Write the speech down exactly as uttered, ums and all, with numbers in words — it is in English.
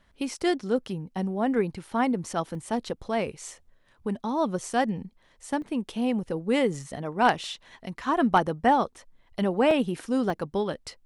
He stood looking and wondering to find himself in such a place, when all of a sudden something came with a whiz and a rush and caught him by the belt, and away he flew like a bullet.